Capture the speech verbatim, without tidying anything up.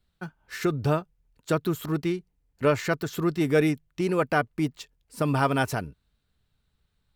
शुद्ध, चतुश्रुति र शतश्रुति गरी तिनवटा पिच सम्भावना छन्।